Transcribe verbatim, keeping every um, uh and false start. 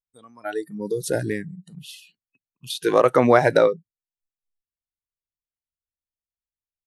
تنمر عليك الموضوع سهل يعني، انت مش مش هتبقى رقم واحد أوي.